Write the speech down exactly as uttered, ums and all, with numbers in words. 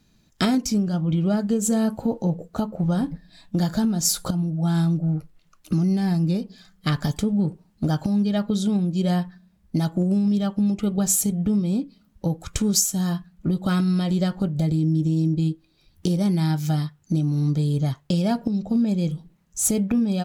anti nga buli lwagezaako okukakuba nga kamasuka mu bwangu. Munnange akatugu nga kongera kuzungira na kuwuumira ku mutwe gwa sseddume okutuusa lwe kwamumalirako ddala emirembe era n'ava ne mu mbeera. Era ku nkomerero sseddume